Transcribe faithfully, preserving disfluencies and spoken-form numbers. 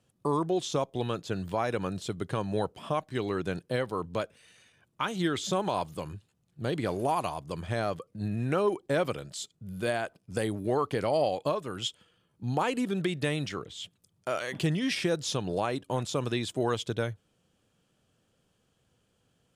Herbal supplements and vitamins have become more popular than ever, but I hear some of them, maybe a lot of them, have no evidence that they work at all. Others might even be dangerous. Uh, can you shed some light on some of these for us today?